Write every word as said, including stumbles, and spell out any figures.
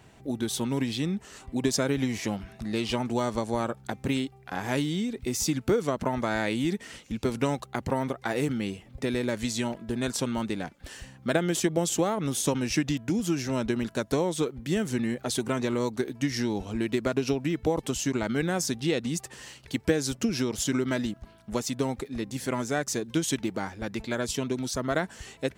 ou de son origine ou de sa religion. Les gens doivent avoir appris à haïr et s'ils peuvent apprendre à haïr, ils peuvent donc apprendre à aimer. Telle est la vision de Nelson Mandela. Madame, Monsieur, bonsoir. Nous sommes jeudi douze juin deux mille quatorze. Bienvenue à ce grand dialogue du jour. Le débat d'aujourd'hui porte sur la menace djihadiste qui pèse toujours sur le Mali. Voici donc les différents axes de ce débat. La déclaration de Moussa Mara est